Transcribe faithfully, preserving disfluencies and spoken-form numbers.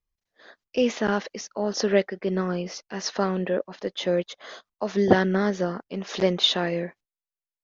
Asaph is also recognized as founder of the Church of Llanasa in Flintshire.